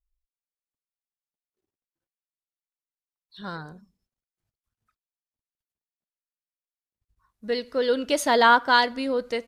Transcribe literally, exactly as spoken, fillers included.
हाँ, बिल्कुल उनके सलाहकार भी होते